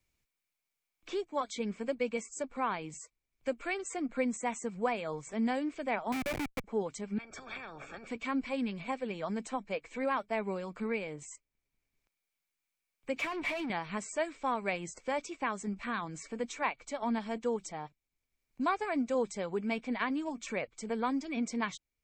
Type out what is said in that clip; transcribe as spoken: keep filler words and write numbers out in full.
Keep watching for the biggest surprise. The Prince and Princess of Wales are known for their ongoing support of mental health and for campaigning heavily on the topic throughout their royal careers. The campaigner has so far raised thirty thousand pounds for the trek to honour her daughter. Mother and daughter would make an annual trip to the London International